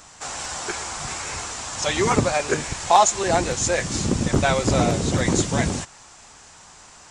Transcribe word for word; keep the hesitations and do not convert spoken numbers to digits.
So you would have been possibly under six if that was a straight sprint.